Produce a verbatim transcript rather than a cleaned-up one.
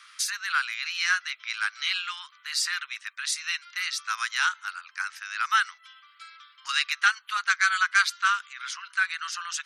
Sé de la alegría de que el anhelo de ser vicepresidente estaba ya al alcance de la mano. O de que tanto atacar a la casta y resulta que no solo se